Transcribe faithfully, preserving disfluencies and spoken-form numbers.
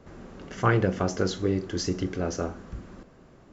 find the fastest way to City Plaza